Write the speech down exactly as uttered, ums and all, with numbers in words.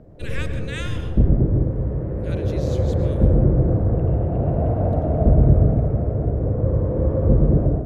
What's going to happen now? How did Jesus respond?